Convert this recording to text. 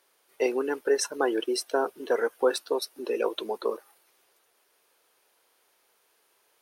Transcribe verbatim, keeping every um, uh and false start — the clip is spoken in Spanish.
Es una empresa mayorista de repuestos del automotor.